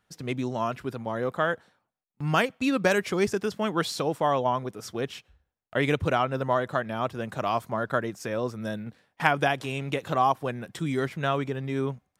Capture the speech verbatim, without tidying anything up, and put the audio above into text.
to maybe launch with a Mario Kart might be a better choice at this point. We're so far along with the Switch. Are you going to put out another Mario Kart now to then cut off Mario Kart eight sales and then have that game get cut off when two years from now we get a new